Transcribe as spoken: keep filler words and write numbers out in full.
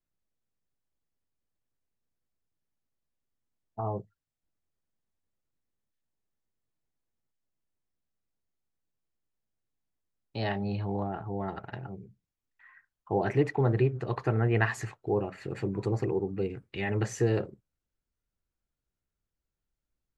اه. يعني هو هو هو اتلتيكو مدريد اكتر نادي نحس في الكوره في في البطولات الاوروبيه يعني. بس